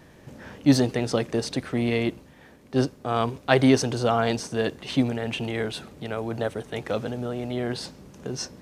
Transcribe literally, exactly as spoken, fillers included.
using things like this to create um, ideas and designs that human engineers, you know, would never think of in a million years. Because